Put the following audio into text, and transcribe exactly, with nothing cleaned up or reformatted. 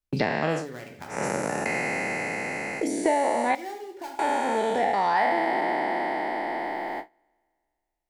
does the writing process. So my writing process is a little bit odd.